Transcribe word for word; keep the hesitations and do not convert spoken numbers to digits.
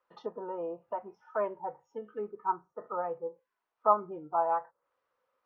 to believe that his friend had simply become separated from him by accident.